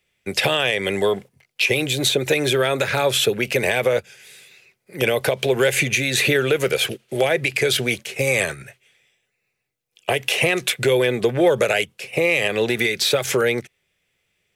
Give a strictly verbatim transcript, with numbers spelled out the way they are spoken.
time, and we're changing some things around the house so we can have a, you know, a couple of refugees here live with us. Why? Because we can. I can't go in the war, but I can alleviate suffering